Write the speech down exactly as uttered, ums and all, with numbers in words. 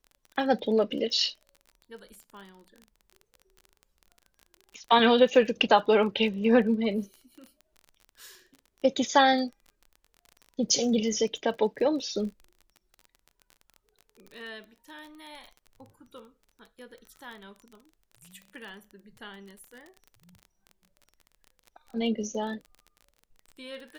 Evet, olabilir. Ya da İspanyolca. İspanyolca çocuk kitapları okuyabiliyorum henüz. Peki sen hiç İngilizce kitap okuyor musun? Ee, bir tane okudum. Ya da iki tane okudum. Küçük Prens'ti bir tanesi. Ne güzel. Diğeri de